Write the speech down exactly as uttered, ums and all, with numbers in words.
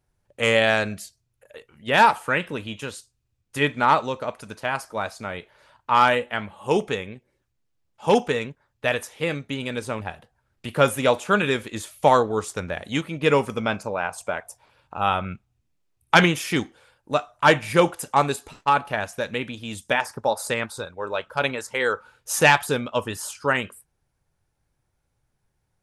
And yeah, frankly, he just did not look up to the task last night. I am hoping, hoping that it's him being in his own head, because the alternative is far worse than that. You can get over the mental aspect. Um, I mean, shoot, I joked on this podcast that maybe he's basketball Samson, where like cutting his hair saps him of his strength.